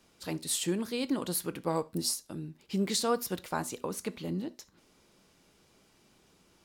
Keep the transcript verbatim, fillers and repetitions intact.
anstrengendes Schönreden oder es wird überhaupt nicht ähm, hingeschaut, es wird quasi ausgeblendet.